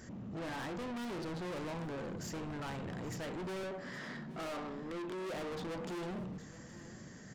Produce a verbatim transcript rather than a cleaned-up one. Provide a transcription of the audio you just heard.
Yeah, I think mine is also along the same line. Uh. It's like either um, maybe I was working